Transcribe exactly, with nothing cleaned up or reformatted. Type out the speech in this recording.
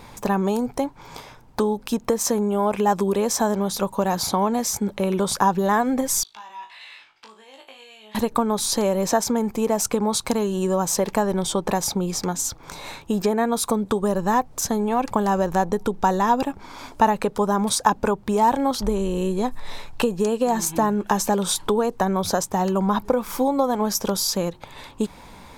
nuestra mente. Tú quites, Señor, la dureza de nuestros corazones, eh, los ablandes, para poder eh, reconocer esas mentiras que hemos creído acerca de nosotras mismas. Y llénanos con tu verdad, Señor, con la verdad de tu palabra, para que podamos apropiarnos de ella, que llegue hasta, hasta los tuétanos, hasta lo más profundo de nuestro ser, y